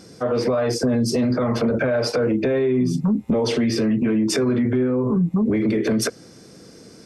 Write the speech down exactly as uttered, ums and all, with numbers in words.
driver's license, income from the past thirty days, mm-hmm. most recent your utility bill. Mm-hmm. We can get them to